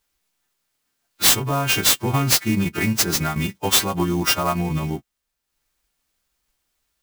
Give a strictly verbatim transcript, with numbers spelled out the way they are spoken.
Sobáše s pohanskými princeznami oslavujú Šalamúnovu.